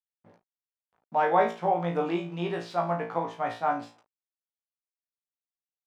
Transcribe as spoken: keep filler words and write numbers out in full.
My wife told me the league needed someone to coach my sons